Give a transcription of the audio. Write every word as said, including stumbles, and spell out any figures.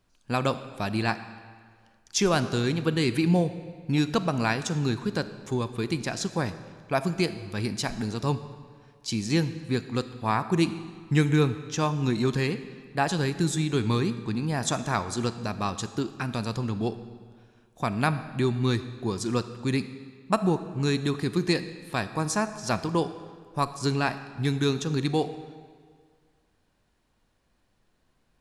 lao động và đi lại. Chưa bàn tới những vấn đề vĩ mô như cấp bằng lái cho người khuyết tật phù hợp với tình trạng sức khỏe, loại phương tiện và hiện trạng đường giao thông. Chỉ riêng việc luật hóa quy định nhường đường cho người yếu thế đã cho thấy tư duy đổi mới của những nhà soạn thảo dự luật đảm bảo trật tự an toàn giao thông đường bộ. Khoản năm điều mười của dự luật quy định bắt buộc người điều khiển phương tiện phải quan sát giảm tốc độ hoặc dừng lại nhường đường cho người đi bộ